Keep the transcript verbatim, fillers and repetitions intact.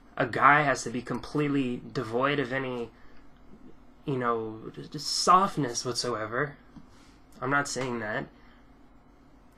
a guy has to be completely devoid of any, you know, just softness whatsoever. I'm not saying that.